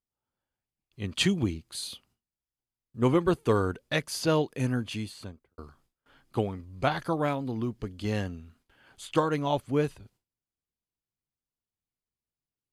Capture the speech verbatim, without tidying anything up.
in two weeks, November third, Xcel Energy Center, going back around the loop again, starting off with